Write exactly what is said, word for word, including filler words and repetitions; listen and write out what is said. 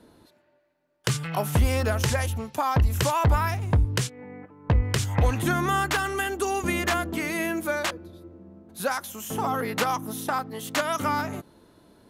auf jeder schlechten Party vorbei. Und immer dann, wenn du wieder gehen willst, sagst du sorry, doch es hat nicht gereicht.